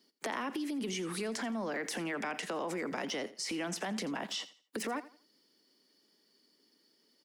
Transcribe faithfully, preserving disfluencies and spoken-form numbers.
The app even gives you real-time alerts when you're about to go over your budget so you don't spend too much. With Rocket